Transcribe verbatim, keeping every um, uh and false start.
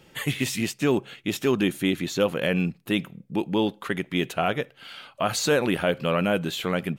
you, you still you still do fear for yourself and think, will cricket be a target? I certainly hope not. I know the Sri Lankan